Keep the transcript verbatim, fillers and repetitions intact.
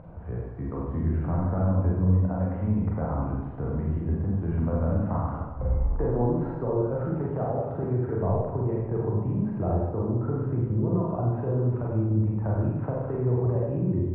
Sie soll psychisch krank sein und wird nun in einer Klinik behandelt. Das Mädchen ist inzwischen bei seinem Vater. Der Bund soll öffentliche Aufträge für Bauprojekte und Dienstleistungen künftig nur noch an Firmen vergeben, die Tarifverträge oder ähnlich